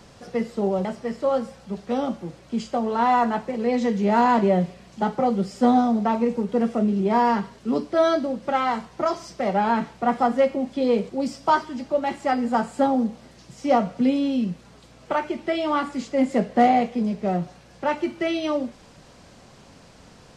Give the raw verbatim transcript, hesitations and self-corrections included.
As pessoas, as pessoas do campo que estão lá na peleja diária da produção, da agricultura familiar, lutando para prosperar, para fazer com que o espaço de comercialização se amplie, para que tenham assistência técnica, para que tenham